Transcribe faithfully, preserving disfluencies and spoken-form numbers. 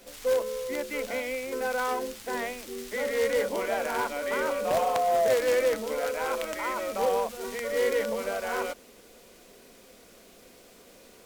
So wir die Hähne raus sein, die Hullerach, die Hullerach, die Hullerach.